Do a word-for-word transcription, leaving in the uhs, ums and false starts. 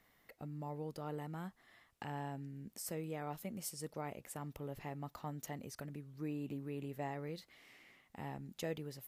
a moral dilemma. Um, so yeah, I think this is a great example of how my content is going to be really, really varied. Um, Jodie was a